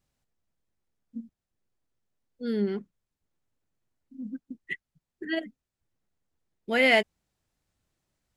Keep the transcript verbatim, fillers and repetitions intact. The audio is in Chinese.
嗯，我也